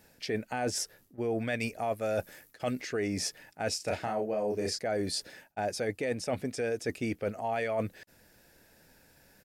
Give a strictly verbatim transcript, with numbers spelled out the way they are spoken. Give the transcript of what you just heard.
as will many other countries, as to how well this goes. Uh, so again, something to, to keep an eye on.